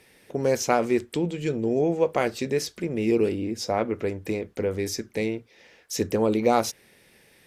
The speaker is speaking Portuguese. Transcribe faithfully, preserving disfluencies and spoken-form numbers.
começar a ver tudo de novo a partir desse primeiro aí, sabe? Para para ver se tem se tem uma ligação.